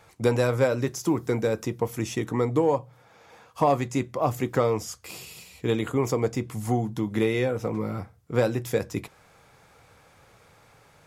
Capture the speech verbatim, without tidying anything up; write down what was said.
Den där är väldigt stort, den där typ av frikyrka. Men då har vi typ afrikansk religion som är typ voodoo-grejer som är väldigt fettig.